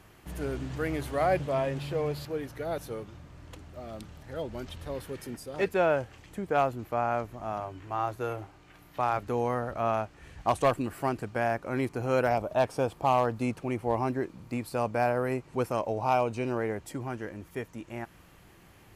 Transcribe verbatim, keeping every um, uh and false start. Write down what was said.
to bring his ride by and show us what he's got. So, um, Harold, why don't you tell us what's inside? It's a two thousand five um, Mazda five-door. Uh, I'll start from the front to back. Underneath the hood, I have an Access Power D twenty-four hundred deep cell battery with an Ohio generator, two hundred fifty amp.